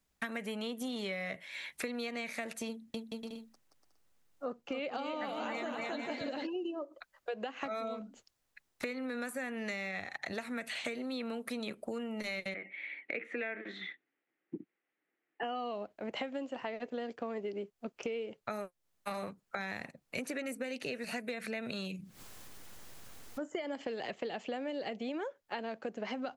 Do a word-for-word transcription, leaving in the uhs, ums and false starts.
محمد هنيدي، آه، فيلم يانا يا خالتي. اوكي، اوكي اه عارفه افلام المسلسل ده. ايوه بتضحك اه موت. فيلم مثلا آه، لأحمد حلمي ممكن يكون آه، اكس لارج. اه بتحب انت الحاجات اللي هي الكوميدي دي؟ اوكي. اه اه انت بالنسبة لك ايه، بتحبي افلام ايه؟ بصي انا في ال- في الافلام القديمه انا كنت بحب